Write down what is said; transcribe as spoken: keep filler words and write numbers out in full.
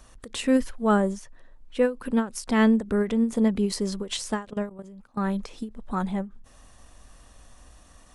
The truth was, Joe could not stand the burdens and abuses which Sadler was inclined to heap upon him.